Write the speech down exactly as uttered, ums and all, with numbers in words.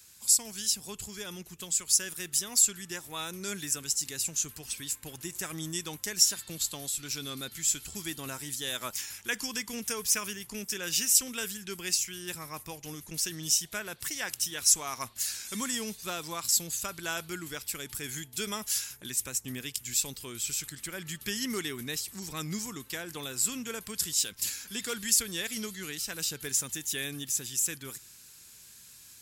Sans vie, retrouvé à Montcoutan-sur-Sèvre, et bien celui d'Erwan. Les investigations se poursuivent pour déterminer dans quelles circonstances le jeune homme a pu se trouver dans la rivière. La Cour des comptes a observé les comptes et la gestion de la ville de Bressuire, un rapport dont le conseil municipal a pris acte hier soir. Mauléon va avoir son Fab Lab, l'ouverture est prévue demain. L'espace numérique du centre socioculturel du pays mauléonais ouvre un nouveau local dans la zone de la poterie. L'école buissonnière inaugurée à la Chapelle Saint-Étienne, il s'agissait de